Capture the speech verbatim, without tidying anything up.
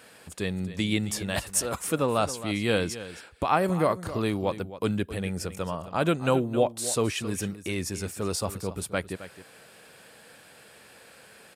in the internet for the last few years, but I haven't got a clue what the underpinnings of them are. I don't know what socialism is as a philosophical perspective.